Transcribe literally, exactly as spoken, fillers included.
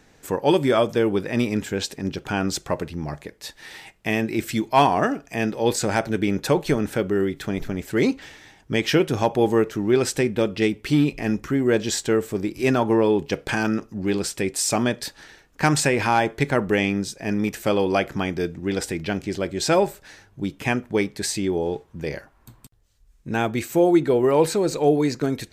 for all of you out there with any interest in Japan's property market. And if you are, and also happen to be in Tokyo in February twenty twenty-three, make sure to hop over to real estate dot j p and pre-register for the inaugural Japan Real Estate Summit. Come say hi, pick our brains, and meet fellow like-minded real estate junkies like yourself. We can't wait to see you all there. Now, before we go, we're also, as always, going to